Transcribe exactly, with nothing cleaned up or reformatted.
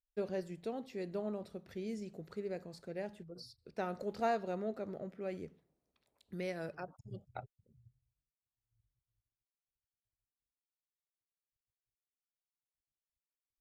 Le reste du temps, tu es dans l'entreprise, y compris les vacances scolaires, tu bosses. Tu as un contrat vraiment comme employé. Mais euh, après,